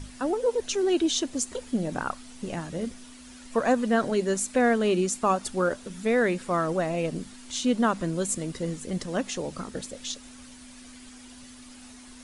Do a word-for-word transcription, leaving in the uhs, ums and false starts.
I wonder what your ladyship is thinking about," he added, for evidently this fair lady's thoughts were very far away, and she had not been listening to his intellectual conversation.